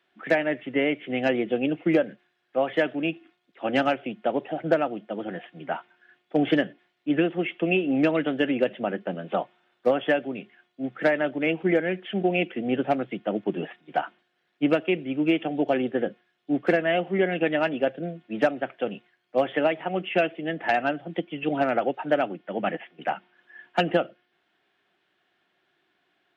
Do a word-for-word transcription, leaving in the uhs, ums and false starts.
우크라이나 지대에 진행할 예정인 훈련, 러시아군이 겨냥할 수 있다고 판단하고 있다고 전했습니다. 통신은 이들 소식통이 익명을 전제로 이같이 말했다면서 러시아군이 우크라이나군의 훈련을 침공의 빌미로 삼을 수 있다고 보도했습니다. 이 밖에 미국의 정보 관리들은 우크라이나의 훈련을 겨냥한 이 같은 위장작전이 러시아가 향후 취할 수 있는 다양한 선택지 중 하나라고 판단하고 있다고 말했습니다. 한편